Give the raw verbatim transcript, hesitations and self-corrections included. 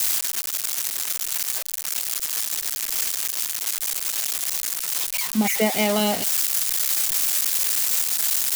Mas e ela